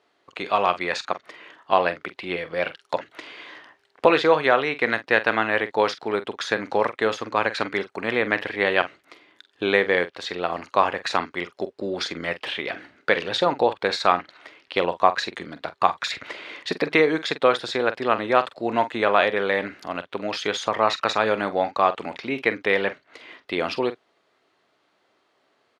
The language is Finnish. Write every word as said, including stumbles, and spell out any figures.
Alavieska, alempi tieverkko. Poliisi ohjaa liikennettä ja tämän erikoiskuljetuksen korkeus on kahdeksan pilkku neljä metriä ja leveyttä sillä on kahdeksan pilkku kuusi metriä. Perillä se on kohteessaan kello kaksikymmentäkaksi. Sitten tie yksitoista, siellä tilanne jatkuu Nokialla edelleen. Onnettomuus, jossa raskas ajoneuvo on kaatunut liikenteelle. Tie on suljettu